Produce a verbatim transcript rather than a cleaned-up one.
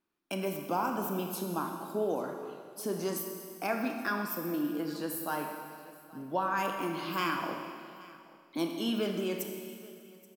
And this bothers me to my core, to just every ounce of me is just like, why and how? And even the